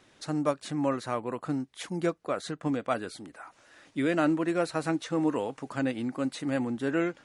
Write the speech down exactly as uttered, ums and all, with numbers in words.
선박 침몰 사고로 큰 충격과 슬픔에 빠졌습니다. 유엔 안보리가 사상 처음으로 북한의 인권 침해 문제를